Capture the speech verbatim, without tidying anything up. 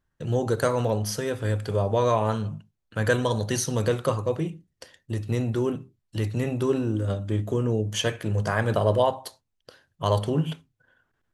موجة كهرومغناطيسية، فهي بتبقى عبارة عن مجال مغناطيسي ومجال كهربي. الاتنين دول الاتنين دول بيكونوا بشكل متعامد على بعض على طول.